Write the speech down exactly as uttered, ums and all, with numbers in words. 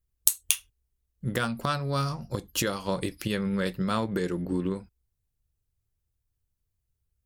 Gang kwanwa ocoko i piem ngwec ma obedo gulu.